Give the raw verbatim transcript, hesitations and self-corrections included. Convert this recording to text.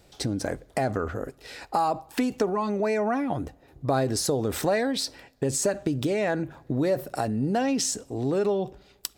tunes I've ever heard. Uh, Feet the Wrong Way Around by the Solar Flares. That set began with a nice little